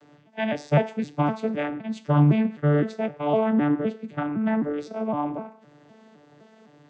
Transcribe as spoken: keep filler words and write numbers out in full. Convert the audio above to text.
And as such, we sponsor them and strongly encourage that all our members become members of Amba.